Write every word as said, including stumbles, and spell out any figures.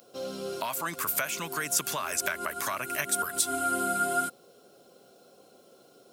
Offering professional-grade supplies backed by product experts.